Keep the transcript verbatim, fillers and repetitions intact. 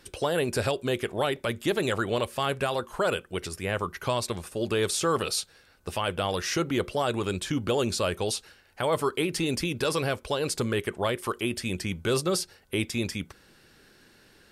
planning to help make it right by giving everyone a five dollars credit, which is the average cost of a full day of service. The five dollars should be applied within two billing cycles. However, A T and T doesn't have plans to make it right for A T and T Business, A T and T